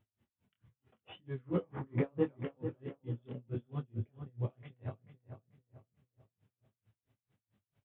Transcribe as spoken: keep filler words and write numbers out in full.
Si le joueur voulait garder leur progrès, ils ont besoin d'une mémoire externe.